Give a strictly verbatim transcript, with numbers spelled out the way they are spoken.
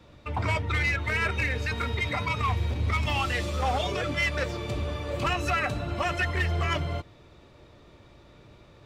Helikopter in verde, zit er tien man af. Come on, it's honderd meters. Hasse, Hasse Christophe.